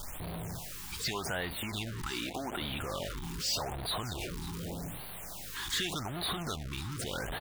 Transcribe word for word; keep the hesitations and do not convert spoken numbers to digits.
就在吉林北部的一个小农村里，这个农村的名字